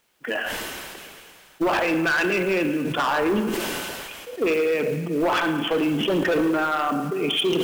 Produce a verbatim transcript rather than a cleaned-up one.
waxay macnaheedu tahay waxaan fariisan karnaa